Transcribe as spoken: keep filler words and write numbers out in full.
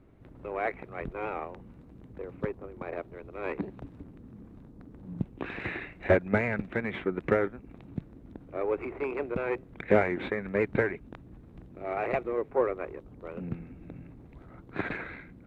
no action right now. They're afraid something might happen during the night. Had Mann finished with the president? Uh, was he seeing him tonight? Yeah, he was seeing him eight thirty. Uh, I have no report on that yet, Mister President.